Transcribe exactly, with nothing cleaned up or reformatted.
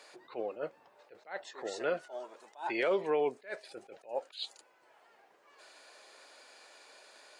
corner, the back corner, the, back. the overall depth of the box,